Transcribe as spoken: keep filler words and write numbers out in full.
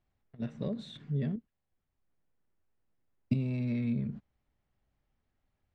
A las dos, ya. Eh,